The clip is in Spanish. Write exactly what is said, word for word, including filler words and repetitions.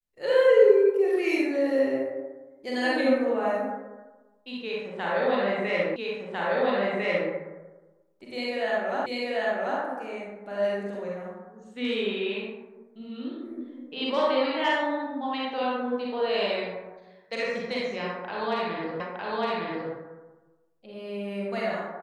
¡Ay, qué horrible! Ya no la quiero probar. Y tiene que dar a probar, tiene que dar a probar porque para dar el visto bueno. Eh, bueno.